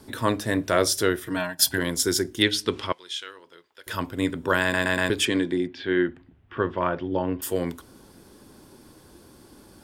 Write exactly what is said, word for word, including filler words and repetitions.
content does do from our experience is it gives the publisher or the, the company, the brand, an opportunity to provide long-form